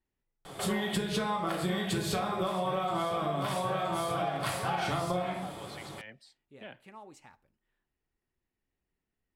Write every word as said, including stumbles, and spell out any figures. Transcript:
توی چشم از این چشم دارم Six games. Yeah, yeah, it can always happen.